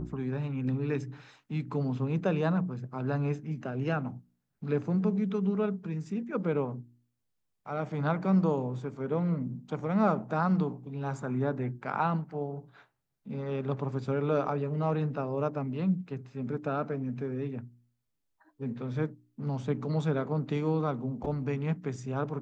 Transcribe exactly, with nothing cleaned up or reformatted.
fluidas en el inglés. Y como son italianas, pues hablan es italiano. Le fue un poquito duro al principio, pero a la final cuando se fueron, se fueron adaptando en las salidas de campo, eh, los profesores, lo- había una orientadora también que siempre estaba pendiente de ella. Entonces, no sé cómo será contigo, algún convenio especial, porque